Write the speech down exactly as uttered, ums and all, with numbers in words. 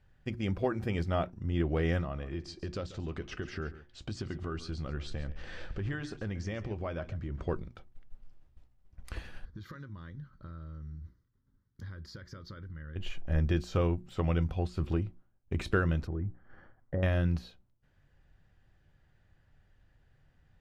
I think the important thing is not me to weigh in on it. It's it's us to look at Scripture, specific verses, and understand. But here's an example of why that can be important. This friend of mine um, had sex outside of marriage and did so somewhat impulsively, experimentally, and